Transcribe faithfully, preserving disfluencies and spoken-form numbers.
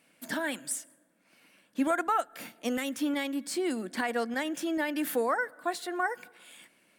times. He wrote a book in nineteen ninety-two titled nineteen ninety-four, question mark,